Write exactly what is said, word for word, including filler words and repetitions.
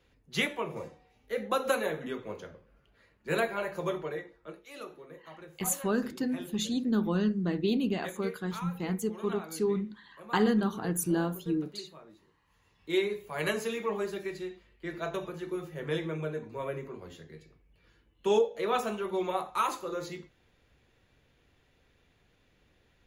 જે પણ હોય એ બધાને આ વિડિયો પહોંચાડો, જેના કારણે ખબર પડે અને એ લોકોને આપણે. Es folgten verschiedene Rollen bei weniger erfolgreichen Fernsehproduktionen, alle noch als Love Youth. એ ફાઇનાન્શિયલી પણ હોઈ શકે છે કે કાં તો પછી કોઈ ફેમિલી મેમ્બરને ગુમાવવાની પણ હોઈ શકે છે. તો એવા સંજોગોમાં આ સ્કોલરશિપ